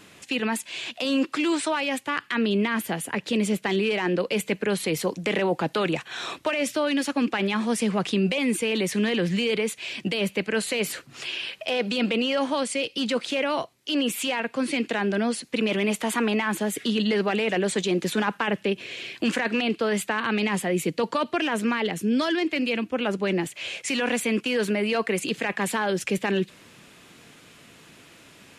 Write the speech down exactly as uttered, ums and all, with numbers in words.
firmas e incluso hay hasta amenazas a quienes están liderando este proceso de revocatoria. Por esto hoy nos acompaña José Joaquín Vence, él es uno de los líderes de este proceso. Eh, bienvenido, José, y yo quiero iniciar concentrándonos primero en estas amenazas y les voy a leer a los oyentes una parte, un fragmento de esta amenaza. Dice: tocó por las malas, no lo entendieron por las buenas. Si los resentidos, mediocres y fracasados que están al